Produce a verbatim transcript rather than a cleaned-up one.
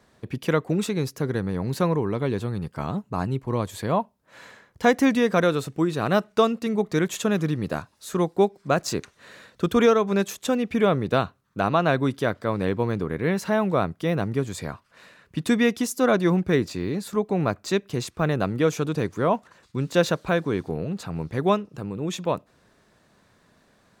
비키라 공식 인스타그램에 영상으로 올라갈 예정이니까 많이 보러 와주세요. 타이틀 뒤에 가려져서 보이지 않았던 띵곡들을 추천해드립니다. 수록곡 맛집. 도토리 여러분의 추천이 필요합니다. 나만 알고 있기 아까운 앨범의 노래를 사연과 함께 남겨주세요. 비투비의 키스더라디오 홈페이지 수록곡 맛집 게시판에 남겨주셔도 되고요. 문자샵 팔구일공, 장문 백 원, 단문 오십 원.